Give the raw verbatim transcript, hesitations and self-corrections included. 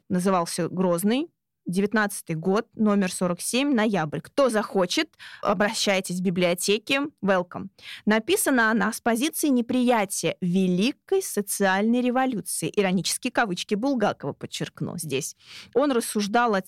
назывался «Грозный». девятнадцатый год, номер сорок семь, ноябрь. Кто захочет, обращайтесь в библиотеки. Welcome. Написана она с позиции неприятия великой социальной революции. Иронические кавычки Булгакова подчеркну здесь. Он рассуждал о